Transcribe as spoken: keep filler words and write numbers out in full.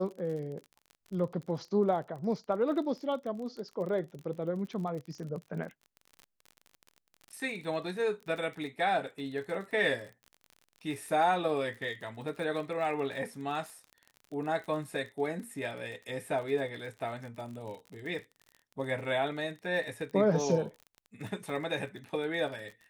eh, lo que postula Camus. Tal vez lo que postula Camus es correcto, pero tal vez mucho más difícil de obtener. Sí, como tú dices, de replicar. Y yo creo que quizá lo de que Camus estaría contra un árbol es más una consecuencia de esa vida que él estaba intentando vivir. Porque realmente ese tipo, realmente ese tipo de vida de